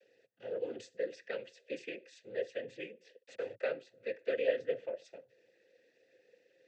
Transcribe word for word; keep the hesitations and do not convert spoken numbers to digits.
Alguns dels camps físics més senzills són camps vectorials de força.